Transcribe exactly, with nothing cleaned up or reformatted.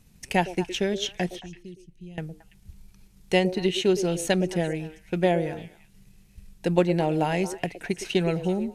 Catholic Church at three thirty p m Then to the Choiseul Cemetery for burial. The body now lies at Crick's Funeral Home